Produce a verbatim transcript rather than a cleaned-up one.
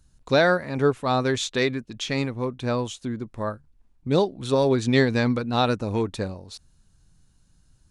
Claire and her father stayed at the chain of hotels through the park. Milt was always near them, but not at the hotels.